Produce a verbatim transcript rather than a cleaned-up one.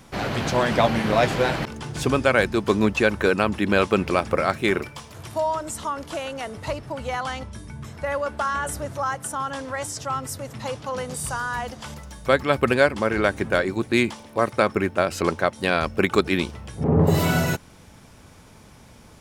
Victorian government in relation to that. Sementara itu, pengujian keenam di Melbourne telah berakhir. Horns honking and people yelling. There were bars with lights on and restaurants with people inside. Baiklah pendengar, marilah kita ikuti warta berita selengkapnya berikut ini.